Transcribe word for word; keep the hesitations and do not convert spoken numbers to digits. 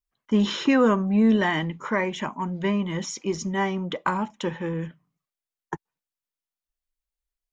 The Huamulan crater on Venus is named after her.